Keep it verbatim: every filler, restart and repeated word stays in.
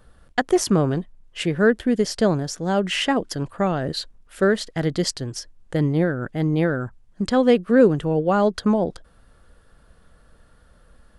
At this moment, she heard through the stillness loud shouts and cries, first at a distance, then nearer and nearer, until they grew into a wild tumult.